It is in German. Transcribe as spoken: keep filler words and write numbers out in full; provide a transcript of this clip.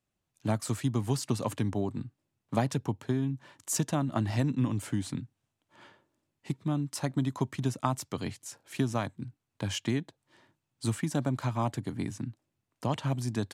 lag Sophie bewusstlos auf dem Boden. Weite Pupillen, Zittern an Händen und Füßen. Hickmann zeigt mir die Kopie des Arztberichts, vier Seiten. Da steht, Sophie sei beim Karate gewesen. Dort habe sie der